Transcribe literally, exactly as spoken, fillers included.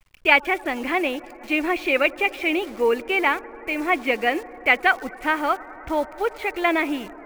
त्याच्या संघाने जेव्हा शेवटच्या क्षणी गोल केला तेव्हा जगन त्याचा उत्साह थोपवूच शकला नाही.